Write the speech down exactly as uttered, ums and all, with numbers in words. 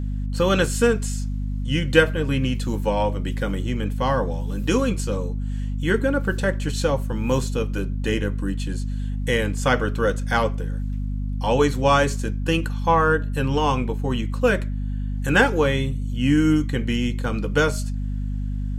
So in a sense, you definitely need to evolve and become a human firewall. In doing so, you're going to protect yourself from most of the data breaches and cyber threats out there. Always wise to think hard and long before you click, and that way you can become the best